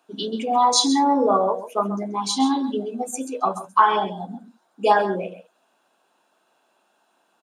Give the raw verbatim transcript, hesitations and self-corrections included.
in international law from the National University of Ireland, Galway.